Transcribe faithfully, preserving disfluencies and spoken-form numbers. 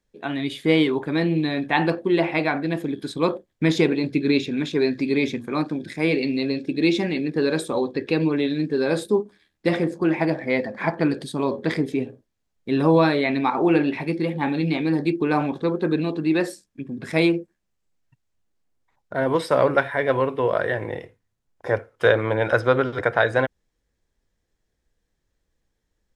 انا مش فايق. وكمان انت عندك كل حاجه عندنا في الاتصالات ماشيه بالانتجريشن، ماشيه بالانتجريشن. فلو انت متخيل ان الانتجريشن اللي انت درسته او التكامل اللي انت درسته داخل في كل حاجه في حياتك، حتى الاتصالات داخل فيها. اللي هو يعني معقوله الحاجات اللي احنا عمالين نعملها دي كلها مرتبطه بالنقطه دي؟ بس انت متخيل؟ انا بص اقول لك حاجه برضو يعني، كانت من الاسباب اللي كانت عايزاني